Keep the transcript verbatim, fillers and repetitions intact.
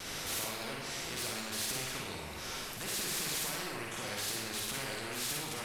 Silence is unmistakable. This is his final request in his prayer. There is no